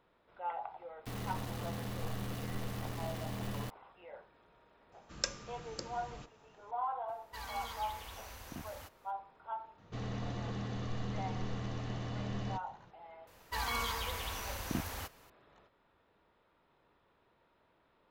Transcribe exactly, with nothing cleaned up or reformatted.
got your capital letter here and all that here. If it's one that you need a lot of, you want lots of put lots of copies then bring it up and